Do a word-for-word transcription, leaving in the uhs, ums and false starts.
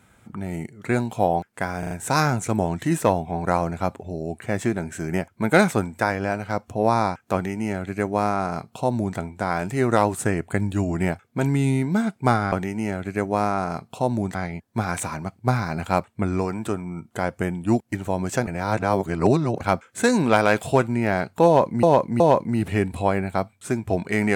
ในเรื่องของการสร้างสมองที่สองของเรานะครับโอ้โหแค่ชื่อหนังสือเนี่ยมันก็น่าสนใจแล้วนะครับเพราะว่าตอนนี้เนี่ยเรียกได้ว่าข้อมูลต่างๆที่เราเสพกันอยู่เนี่ยมันมีมากมายตอนนี้เนี่ยเรียกได้ว่าข้อมูลในมหาศาลมากๆนะครับมันล้นจนกลายเป็นยุค information ในดาวกันล้นๆครับซึ่งหลายๆคนเนี่ยก็มีก็มีเพนพอยต์นะครับซึ่งผมเองเนี่ย